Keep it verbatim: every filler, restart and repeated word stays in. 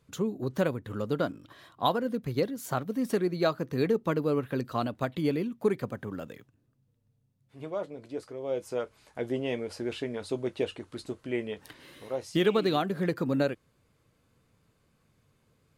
True உத்தரவிட்டுள்ளதுடன் அவரது பெயர் சர்வதேச ரீதியாக தேடப்படுபவர்களுக்கான பட்டியலில் குறிக்கப்பட்டுள்ளது. இருபது ஆண்டுகளுக்கு முன்னர்